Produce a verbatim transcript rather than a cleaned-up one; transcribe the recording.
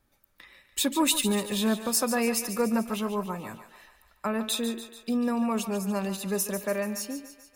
Przypuśćmy, że posada jest godna pożałowania, ale czy inną można znaleźć bez referencji?